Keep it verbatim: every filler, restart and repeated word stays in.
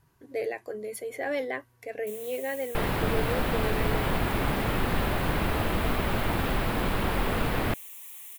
de la condesa Isabela, que reniega del matrimonio con el rey.